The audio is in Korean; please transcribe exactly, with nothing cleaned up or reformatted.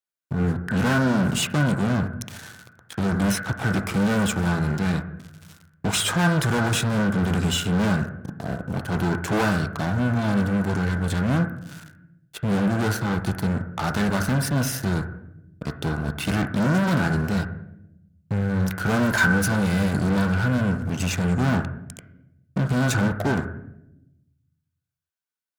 음 이런 시간이고요. 저는 미스카팔디 굉장히 좋아하는데 혹시 처음 들어보시는 분들이 계시면 어, 뭐 저도 좋아하니까 홍보하는 홍보를 해보자면 지금 영국에서 어쨌든 아델과 샘 스미스의 또 뭐 뒤를 잇는 건 아닌데 음, 그런 감성의 음악을 하는 뮤지션이고 굉장히 젊고